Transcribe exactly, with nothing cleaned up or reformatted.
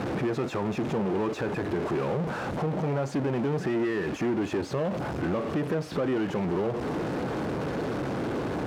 피에서 정식 종목으로 채택됐고요. 홍콩이나 시드니 등 세계 주요 도시에서 럭비 페스티벌이 열 정도로